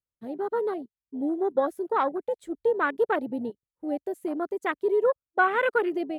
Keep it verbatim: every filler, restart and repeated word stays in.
ନାଇଁ ବାବା ନାଇଁ, ମୁଁ ମୋ ବସ୍‌ଙ୍କୁ ଆଉ ଗୋଟେ ଛୁଟି ମାଗି ପାରିବିନି । ହୁଏତ ସେ ମତେ ଚାକିରିରୁ ବାହାର କରିଦେବେ ।